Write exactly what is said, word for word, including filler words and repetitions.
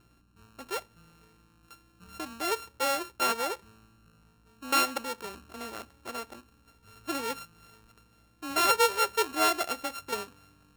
Okay, so this is our named butane. Oh my god, what happened? Anyways, now we have to draw the S S plane.